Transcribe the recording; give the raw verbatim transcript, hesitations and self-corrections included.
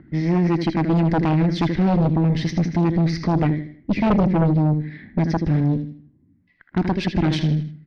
Z zaciekawieniem dodając, że fajnie, bo mam szesnastoletnią Skodę i fajnie wymienił, na co pani. A to przepraszam.